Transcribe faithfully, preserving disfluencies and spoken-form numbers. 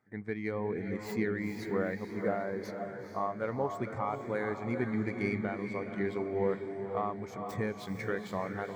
video in this series where I help you guys um, that are mostly C O D players and even new to game battles on Gears of War um, with some tips and tricks on how to